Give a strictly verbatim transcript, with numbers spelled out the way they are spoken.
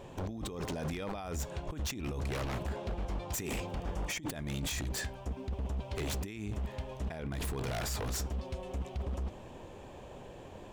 Bútort lediaváz, hogy csillogjanak. C. Süteményt süt. És D. Elmegy fodrászhoz.